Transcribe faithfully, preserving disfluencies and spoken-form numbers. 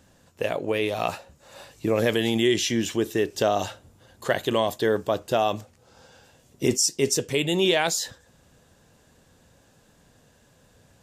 That way uh, you don't have any issues with it uh, cracking off there. But um, it's, it's a pain in the ass.